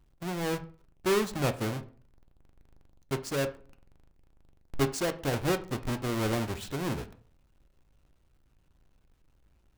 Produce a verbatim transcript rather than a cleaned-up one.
you know, there's nothing except, except I hope that people will understand it.